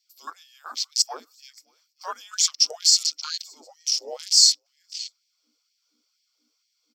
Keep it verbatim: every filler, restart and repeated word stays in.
thirty years, it's like thirty years of choices, choice.